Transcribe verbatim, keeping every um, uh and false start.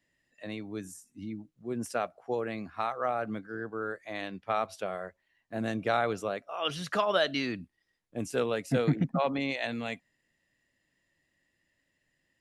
and he was he wouldn't stop quoting Hot Rod, MacGruber, and Popstar. And then Guy was like, "Oh, let's just call that dude." And so like so he called me and like